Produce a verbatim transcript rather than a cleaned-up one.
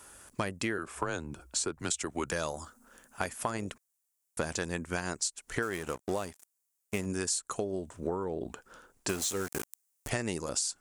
"My dear friend," said Mister Waddell, "I find that an advanced period of life in this cold world, deserted, penniless,